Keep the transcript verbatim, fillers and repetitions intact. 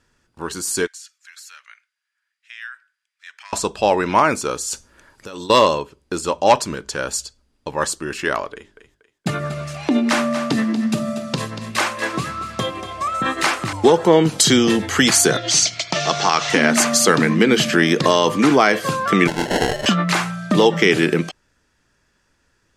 verses six through seven. Here, the Apostle Paul reminds us that love is the ultimate test of our spirituality. Welcome to Precepts, a podcast sermon ministry of New Life Community Church, located in